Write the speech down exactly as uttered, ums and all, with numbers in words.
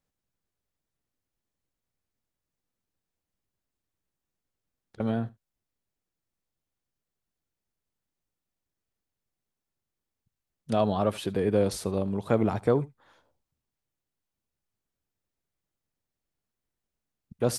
تمام. لا ما اعرفش ده ايه ده يا اسطى، ده ملوخيه بالعكاوي؟ يا